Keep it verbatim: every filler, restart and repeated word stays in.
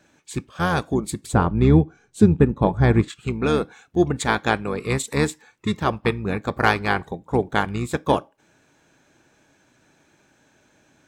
สิบห้าคูณสิบสามนิ้วซึ่งเป็นของไฮริช ฮิมเลอร์ผู้บัญชาการหน่วย เอส เอส ที่ทำเป็นเหมือนกับรายงานของโครงการนี้ซะก่อน